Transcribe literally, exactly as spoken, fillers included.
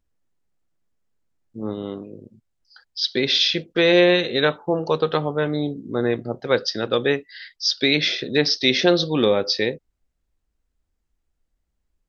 হুম, স্পেসশিপে এরকম কতটা হবে আমি মানে ভাবতে পারছি না, তবে স্পেস যে স্টেশনস গুলো আছে।